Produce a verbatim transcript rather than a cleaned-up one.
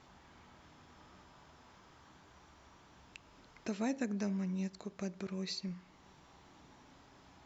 давай тогда монетку подбросим